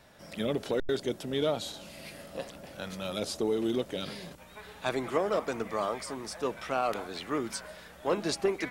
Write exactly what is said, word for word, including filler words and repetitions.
You know, the players get to meet us, and uh, that's the way we look at it. Having grown up in the Bronx and still proud of his roots, one distinct